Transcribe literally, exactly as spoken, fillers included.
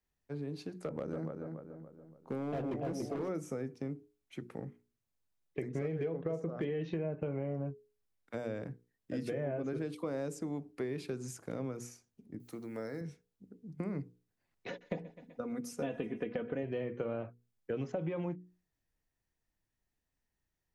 A gente trabalha É, com tem que, pessoas, aí tem, tipo, tem tem que que saber vender o próprio conversar. peixe, né, também, né? É, É e bem tipo, quando a essa. gente conhece o peixe, as escamas e tudo mais, hum, dá muito É, certo. tem que, tem que aprender, então. É. Eu não sabia muito